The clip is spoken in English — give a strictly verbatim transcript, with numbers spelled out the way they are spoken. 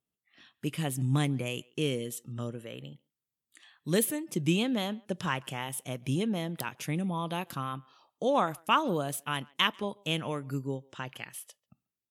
because Monday is motivating. Listen to B M M, the podcast, at b m m dot trina mall dot com or follow us on Apple and or Google Podcast.